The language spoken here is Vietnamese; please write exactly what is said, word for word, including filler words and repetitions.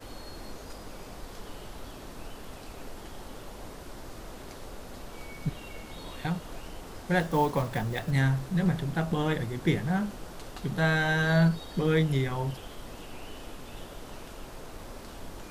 Với lại tôi còn cảm nhận nha, nếu mà chúng ta bơi ở dưới biển á, chúng ta bơi nhiều